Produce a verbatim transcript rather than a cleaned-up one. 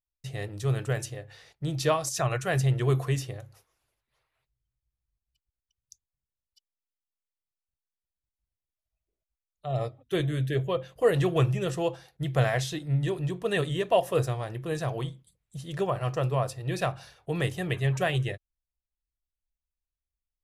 钱，你就能赚钱。你只要想着赚钱，你就会亏钱。呃，对对对，或或者你就稳定的说，你本来是你就你就不能有一夜暴富的想法，你不能想我一一个晚上赚多少钱，你就想我每天每天赚一点。